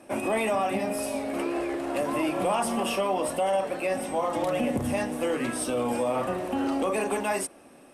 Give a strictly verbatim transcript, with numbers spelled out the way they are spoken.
Great audience, and the gospel show will start up again tomorrow morning at ten thirty, so uh, go get a good night's